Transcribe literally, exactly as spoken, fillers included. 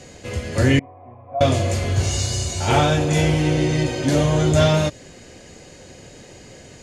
Bring down. I need your love.